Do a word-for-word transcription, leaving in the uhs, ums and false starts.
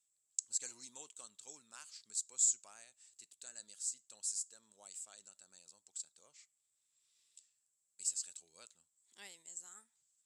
Parce que le remote control marche, mais c'est pas super. Tu es tout le temps à la merci de ton système Wi-Fi dans ta maison pour que ça torche. Mais ça serait trop hot, là. Oui, mais en...